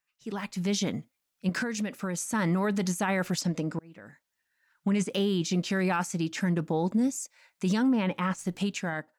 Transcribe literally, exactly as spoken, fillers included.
He lacked vision, encouragement for his son, nor the desire for something greater. When his age and curiosity turned to boldness, the young man asked the patriarch,